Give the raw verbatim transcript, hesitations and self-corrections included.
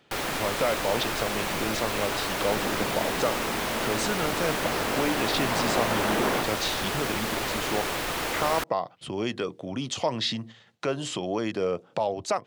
在保险上面理论上要提高这个保障，可是呢，在法规的限制上面，有比较奇特的一点是说，他把所谓的鼓励创新跟所谓的保障